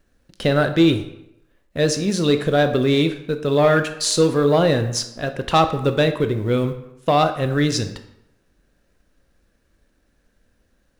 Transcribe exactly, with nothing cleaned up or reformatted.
It cannot be. As easily could I believe that the large silver lions at the top of the banqueting room thought and reasoned.